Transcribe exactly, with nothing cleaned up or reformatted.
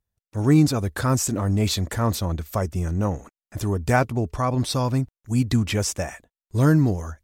Marines are the constant our nation counts on to fight the unknown. And through adaptable problem solving, we do just that. Learn more